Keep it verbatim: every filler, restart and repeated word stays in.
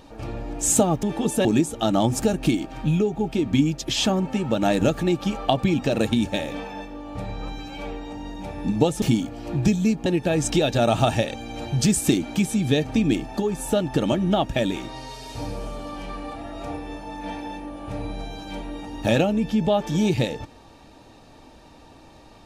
सातों को police announce करके लोगों के बीच शांति बनाए रखने की अपील कर रही है। बस ही दिल्ली सैनिटाइज किया जा रहा है, जिससे किसी व्यक्ति में कोई संक्रमण ना फैले। हैरानी की बात यह है